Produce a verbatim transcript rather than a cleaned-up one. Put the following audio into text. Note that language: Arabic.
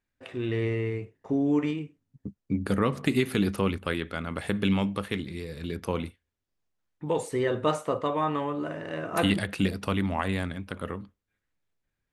أكل كوري. جربت ايه في الايطالي؟ طيب انا بحب المطبخ الإي- الايطالي. بص، هي الباستا طبعا هو الأكل. في اكل ايطالي معين انت جربت؟